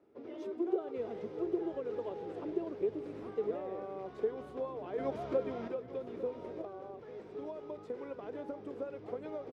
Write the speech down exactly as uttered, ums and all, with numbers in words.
십 분도 아니에요. 한 육 분 정도 걸렸던 것 같은데 삼 대 영으로 계속 이기기 때문에. 야, 제우스와 와이웍스까지 울렸던 이 선수가 또 한 번 재물을 마녀삼총사를 겨냥하고